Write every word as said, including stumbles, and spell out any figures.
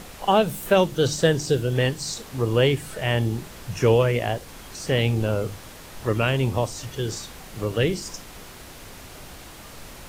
I've felt a sense of immense relief and joy at seeing the remaining hostages released.